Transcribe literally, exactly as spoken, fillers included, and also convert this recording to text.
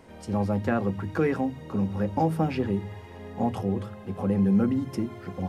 C'est dans un cadre plus cohérent que l'on pourrait enfin gérer, entre autres, les problèmes de mobilité, je pense